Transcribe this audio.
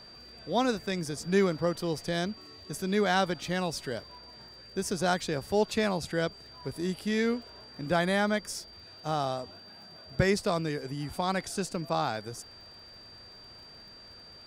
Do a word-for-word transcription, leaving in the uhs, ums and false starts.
One of the things that's new in Pro Tools ten is the new Avid channel strip. This is actually a full channel strip with E Q and dynamics uh, based on the, the Euphonics System five. This